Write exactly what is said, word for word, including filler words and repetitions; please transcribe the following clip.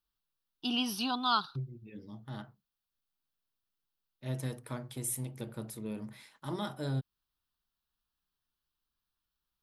İllüzyona. Bilmiyorum. Ha. Evet evet kanka kesinlikle katılıyorum. Ama